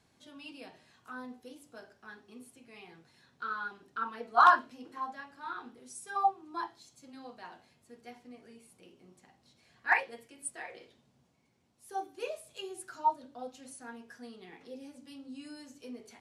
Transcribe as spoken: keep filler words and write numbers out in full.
social media, on Facebook, on Instagram, um, on my blog, paypal dot com. There's so much to know about, so definitely stay in touch. All right, let's get started. So this is called an ultrasonic cleaner. It has been used in the